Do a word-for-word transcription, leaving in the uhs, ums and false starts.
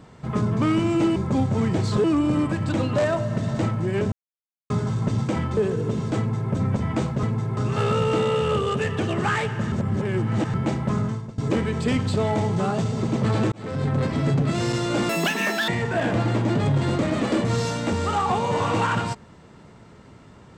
Move, move, yes, move it to the left. Yeah. Yeah. Move it to the right. Yeah. If it takes all night. Baby.